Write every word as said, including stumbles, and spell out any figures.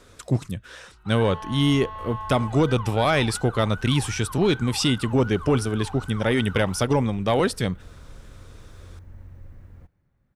кухня. Вот. И там года два или сколько она, три существует. Мы все эти годы пользовались кухней на районе прям с огромным удовольствием.